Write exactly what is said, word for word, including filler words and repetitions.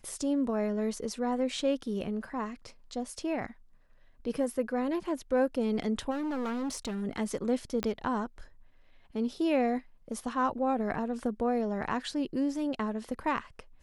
steam boilers is rather shaky and cracked just here. Because the granite has broken and torn the limestone as it lifted it up, and here is the hot water out of the boiler actually oozing out of the crack.